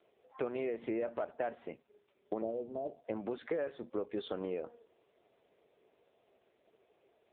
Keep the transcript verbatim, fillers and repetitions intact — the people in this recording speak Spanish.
Tony decide apartarse, una vez más en búsqueda de su propio sonido.